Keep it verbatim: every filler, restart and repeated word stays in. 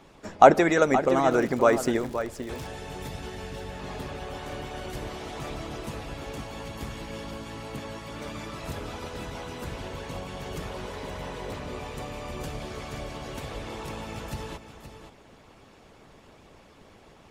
அடுத்த வீடியோல மீட் பண்ணலாம். அது வரைக்கும் பாய், see you. Bye, see you.